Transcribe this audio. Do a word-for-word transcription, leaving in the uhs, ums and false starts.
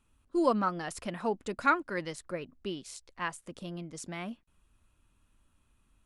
"Who among us can hope to conquer this great beast?" asked the king in dismay.